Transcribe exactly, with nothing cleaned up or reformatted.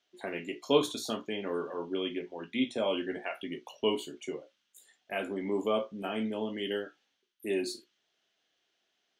kind of get close to something or, or really get more detail, you're going to have to get closer to it. As we move up, nine millimeter is